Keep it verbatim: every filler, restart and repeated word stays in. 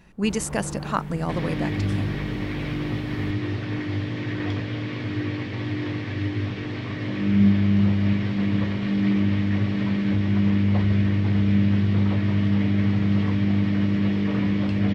We discussed it hotly all the way back to camp.